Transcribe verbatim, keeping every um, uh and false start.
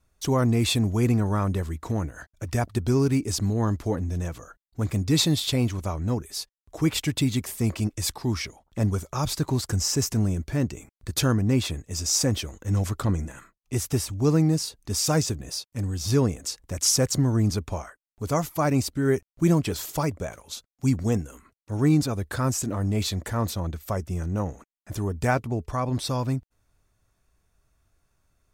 To our nation waiting around every corner, adaptability is more important than ever. When conditions change without notice, quick strategic thinking is crucial. And with obstacles consistently impending, determination is essential in overcoming them. It's this willingness, decisiveness, and resilience that sets Marines apart. With our fighting spirit, we don't just fight battles, we win them. Marines are the constant our nation counts on to fight the unknown. And through adaptable problem solving,